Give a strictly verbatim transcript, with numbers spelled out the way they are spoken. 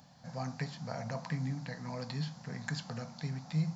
advantage by adopting new technologies to increase productivity